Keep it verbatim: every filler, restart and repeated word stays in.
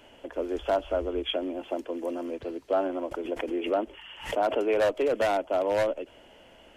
azért száz százalék semmilyen szempontból nem létezik, pláne nem a közlekedésben. Tehát azért a példátával egy